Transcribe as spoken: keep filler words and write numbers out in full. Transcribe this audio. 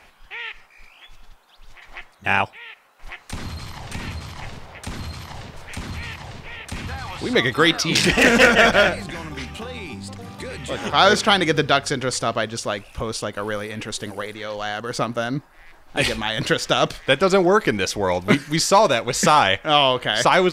Now. We make a great team. He's gonna be pleased. Good job. Look, if I was trying to get the Duck's interest up, I'd just like post like a really interesting Radio Lab or something. I get my interest up. That doesn't work in this world. We we saw that with Sai. Oh, okay. Sai was